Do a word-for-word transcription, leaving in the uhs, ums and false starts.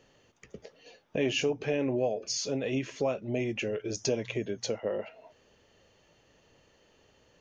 A Chopin waltz in A-flat major is dedicated to her.